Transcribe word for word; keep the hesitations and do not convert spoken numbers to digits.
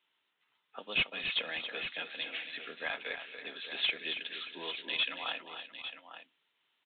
Published by Steranko's company, Supergraphics, it was distributed to schools nationwide.